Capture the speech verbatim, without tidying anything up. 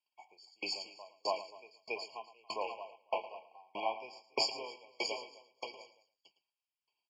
this season, like this, this company role, like, you know, this, this really does